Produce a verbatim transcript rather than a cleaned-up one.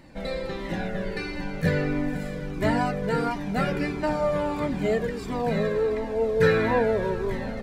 Knock, knock, knocking on heaven's door.